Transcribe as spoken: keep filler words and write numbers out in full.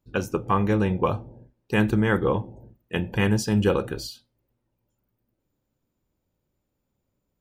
as the Pangelingua, Tantamergo, and Panis Angelicus.